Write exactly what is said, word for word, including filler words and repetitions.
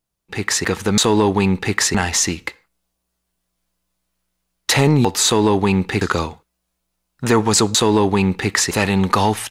Pixie of the solo wing pixie I seek. Ten-year-old solo wing pixie ago, there was a solo wing pixie that engulfed